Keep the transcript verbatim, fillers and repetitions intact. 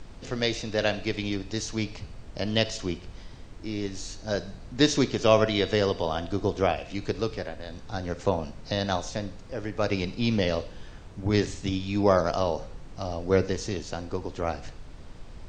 information that I'm giving you this week and next week is, uh, this week is already available on Google Drive. You could look at it in, on your phone, and I'll send everybody an email with the U R L uh, where this is on Google Drive.